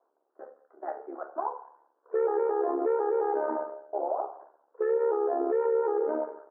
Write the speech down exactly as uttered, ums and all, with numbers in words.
Just let it do once more. Or